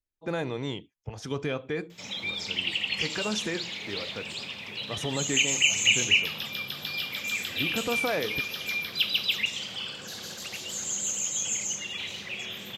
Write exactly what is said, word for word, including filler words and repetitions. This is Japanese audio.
ってないのにこの仕事やってって言われたり、結果出してって言われたり、まあ、そんな経験ありませんでしょうか。やり方さえ